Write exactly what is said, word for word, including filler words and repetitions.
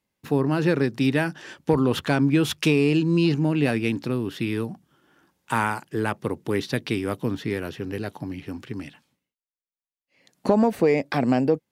forma se retira por los cambios que él mismo le había introducido a la propuesta que iba a consideración de la Comisión Primera. ¿Cómo fue, Armando,